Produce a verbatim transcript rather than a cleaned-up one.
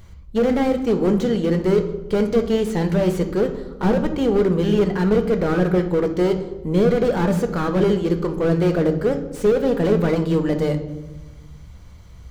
இரண்டாயிரத்தி ஒன்றில் இருந்து கென்டக்கி சன்ரைஸுக்கு அறுபத்தி ஒரு மில்லியன் அமெரிக்க டாலர்கள் கொடுத்து நேரடி அரசு காவலில் இருக்கும் குழந்தைகளுக்கு சேவைகளை வழங்கியுள்ளது.